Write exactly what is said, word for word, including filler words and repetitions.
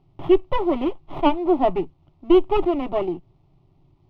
ক্ষিপ্ত হলে সঙ্গ হবে, বিজ্ঞজনে বলে।